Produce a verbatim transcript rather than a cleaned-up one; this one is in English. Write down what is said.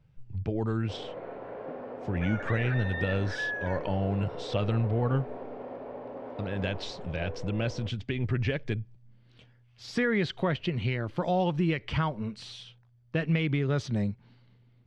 borders for Ukraine than it does our own southern border. I mean, that's that's the message that's being projected. Serious question here for all of the accountants that may be listening.